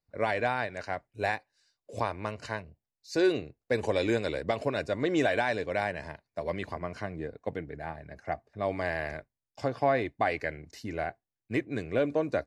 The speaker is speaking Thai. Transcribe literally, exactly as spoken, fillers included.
รายได้นะครับและความมั่งคั่งซึ่งเป็นคนละเรื่องกันเลยบางคนอาจจะไม่มีรายได้เลยก็ได้นะฮะแต่ว่ามีความมั่งคั่งเยอะก็เป็นไปได้นะครับเรามาค่อยๆไปกันทีละนิดหนึ่งเริ่มต้นจาก